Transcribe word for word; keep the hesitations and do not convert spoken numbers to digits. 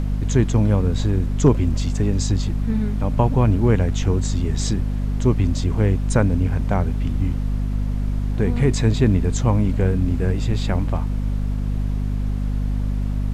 最重要的是作品集这件事情，嗯，然后包括你未来求职也是，作品集会占了你很大的比率，对，可以呈现你的创意跟你的一些想法。